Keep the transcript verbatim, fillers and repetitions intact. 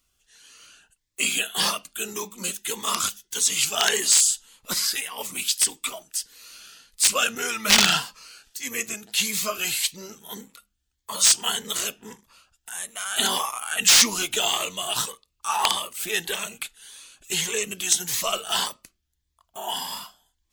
Ich hab genug mitgemacht, dass ich weiß, was hier auf mich zukommt. Zwei Müllmänner, die mir den Kiefer richten und aus meinen Rippen ein, ein, ein Schuhregal machen. Ah, vielen Dank. Ich lehne diesen Fall ab. Oh.